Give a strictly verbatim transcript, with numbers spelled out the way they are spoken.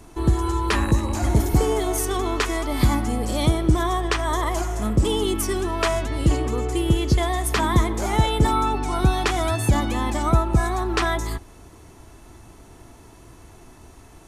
It feels so good to have you in my life. No need to worry, we'll be just fine. There ain't no one else I got on my mind.